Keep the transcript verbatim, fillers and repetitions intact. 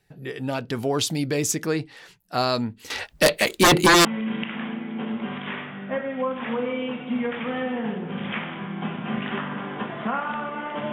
not divorce me, basically. Um, it, it, it, Everyone wave to your friends.